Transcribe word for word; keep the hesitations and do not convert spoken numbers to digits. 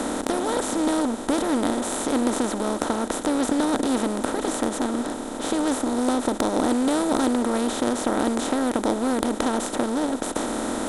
There was no bitterness in Missus Wilcox. There was not even criticism. She was lovable, and no ungracious or uncharitable word had passed her lips.